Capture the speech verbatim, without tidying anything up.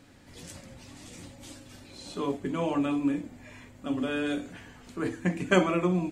ഷോപ്പിന്റെ ഓണറിന് നമ്മുടെ ക്യാമറയുടെ